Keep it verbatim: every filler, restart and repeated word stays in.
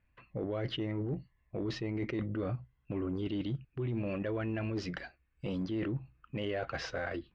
obwa kyenvu obusengekeddwa mu lunyiriri buli munda wa nnamuziga enjeru n'ey'akasaayi.